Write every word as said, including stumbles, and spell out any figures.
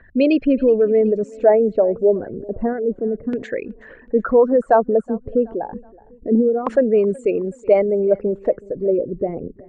Many people remembered a strange old woman, apparently from the country, who called herself Missus Pegler, and who would often then seen standing looking fixedly at the bank.